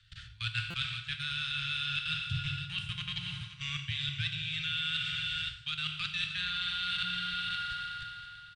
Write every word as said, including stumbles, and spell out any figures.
ولقد جاءتهم رسلهم بالبينات ولقد جاء